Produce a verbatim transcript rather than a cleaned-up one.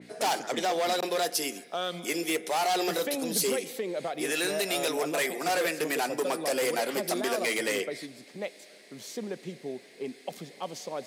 அப்படிதான் உலகம் பூரா செய்தி, இந்திய பாராளுமன்றத்துக்கும் செய்தி. இதிலிருந்து நீங்கள் ஒன்றை உணர வேண்டும் என் அன்பு மக்களே, அருமை தம்பி தங்கைகளே.